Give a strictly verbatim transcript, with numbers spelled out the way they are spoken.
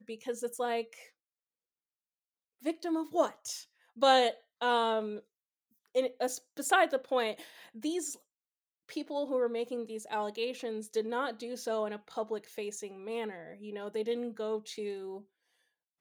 because it's like, victim of what? But um, in, uh, beside the point, these people who were making these allegations did not do so in a public-facing manner. You know, they didn't go to